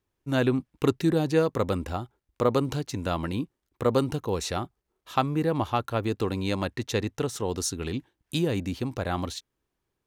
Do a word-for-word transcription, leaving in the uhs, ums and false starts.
എന്നിരുന്നാലും, പൃഥ്വിരാജ പ്രബന്ധ, പ്രബന്ധ ചിന്താമണി, പ്രബന്ധകോശ, ഹമ്മിര മഹാകാവ്യ തുടങ്ങിയ മറ്റ് ചരിത്രസ്രോതസ്സുകളിൽ ഈ ഐതിഹ്യം പരാമർശിച്ചിട്ടുണ്ട്.